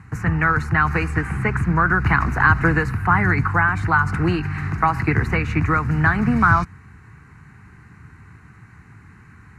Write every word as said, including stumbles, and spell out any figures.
A nurse now faces six murder counts after this fiery crash last week. Prosecutors say she drove ninety miles